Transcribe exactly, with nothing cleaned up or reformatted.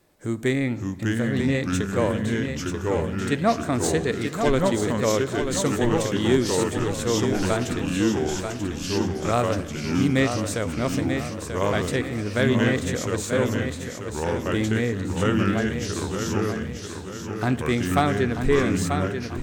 who being who in very nature God, nature God, did not consider equality with God something to be used to his own advantage. Rather, he made himself nothing by taking the very nature of a servant, being made in human likeness, and being found in appearance